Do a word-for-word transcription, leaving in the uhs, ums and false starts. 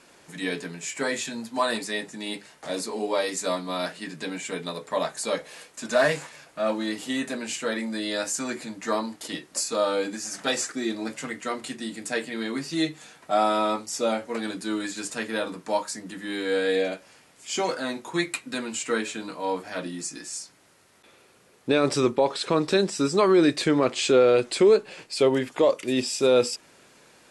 video demonstrations. My name's Anthony. As always, I'm uh, here to demonstrate another product. So today uh, we're here demonstrating the uh, silicon drum kit. So this is basically an electronic drum kit that you can take anywhere with you. Um, so what I'm going to do is just take it out of the box and give you a uh, short and quick demonstration of how to use this. Now into the box contents. There's not really too much uh, to it. So we've got this uh,